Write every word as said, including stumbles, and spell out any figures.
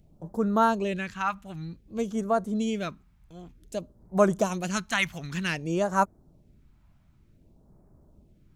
ขอบคุณมากเลยนะครับ ผมไม่คิดว่าที่นี่แบบ โอ้ จะบริการประทับใจผมขนาดนี้อะครับ